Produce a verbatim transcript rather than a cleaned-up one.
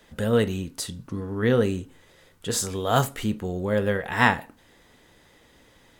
ability to really just love people where they're at.